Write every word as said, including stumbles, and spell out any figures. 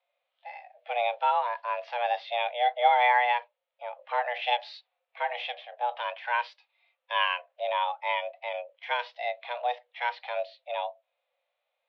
uh, putting a bow on, on some of this, you know, your, your area, you know, partnerships, partnerships are built on trust, uh, you know, and, and trust, it come with trust comes, you know,